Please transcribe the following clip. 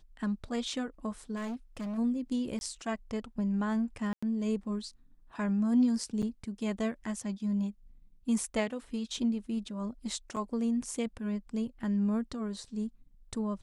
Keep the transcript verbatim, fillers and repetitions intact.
and pleasure of life can only be extracted when mankind labors harmoniously together as a unit, instead of each individual struggling separately and murderously to